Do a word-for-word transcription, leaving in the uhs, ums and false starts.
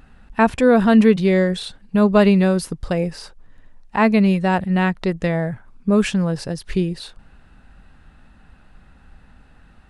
After a hundred years, nobody knows the place, agony that enacted there, motionless as peace.